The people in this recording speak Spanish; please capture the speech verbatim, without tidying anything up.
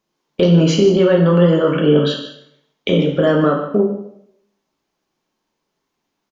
El misil lleva el nombre de dos ríos: el Brahmaputra y el Ganges.